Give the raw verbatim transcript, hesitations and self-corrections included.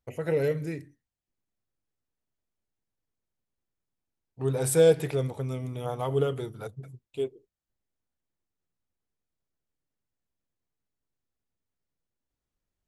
أنا فاكر الايام دي. والاساتيك لما كنا بنلعبوا لعبه بالاساتيك كده.